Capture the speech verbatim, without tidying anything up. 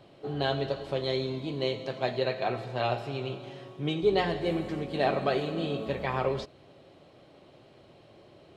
nami takufanya ingine takajira ka alfu thalathini mingine hadia mitumikile arobaini katika harusi